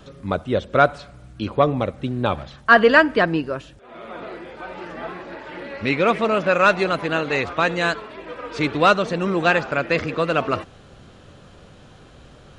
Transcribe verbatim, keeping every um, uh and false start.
Matías Prats y Juan Martín Navas. Adelante, amigos. Micrófonos de Radio Nacional de España, situados en un lugar estratégico de la plaza.